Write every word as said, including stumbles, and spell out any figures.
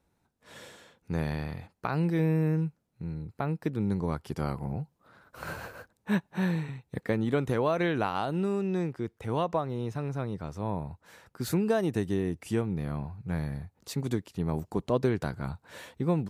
네, 빵근, 음, 빵끝 웃는 것 같기도 하고. 약간 이런 대화를 나누는 그 대화방이 상상이 가서 그 순간이 되게 귀엽네요. 네. 친구들끼리 막 웃고 떠들다가. 이건